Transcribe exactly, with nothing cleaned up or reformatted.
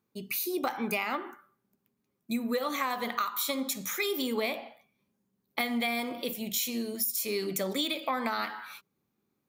the P button down. You will have an option to preview it. And then if you choose to delete it or not,